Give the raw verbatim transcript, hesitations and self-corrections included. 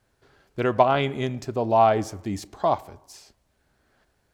that are buying into the lies of these prophets.